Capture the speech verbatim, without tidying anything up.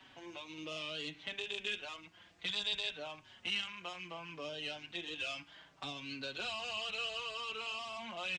bum boy, hit it um, hit it um, yum bum bum boy, yum did it um, um da da da da, I